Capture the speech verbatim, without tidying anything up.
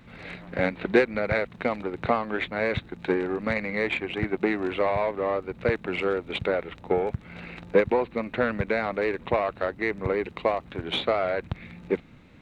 And if it didn't, I'd have to come to the Congress and ask that the remaining issues either be resolved or that they preserve the status quo. They're both going to turn me down to eight o'clock. I gave them till eight o'clock to decide.